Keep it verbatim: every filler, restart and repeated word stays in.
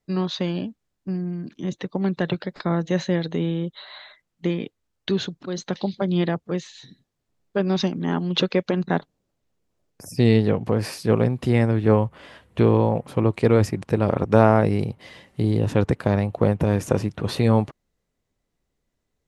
No sé, mm, este comentario que acabas de hacer de, de tu supuesta compañera, pues, pues no sé, me da mucho que pensar. Sí, yo pues yo lo entiendo, yo, yo solo quiero decirte la verdad y, y hacerte caer en cuenta de esta situación.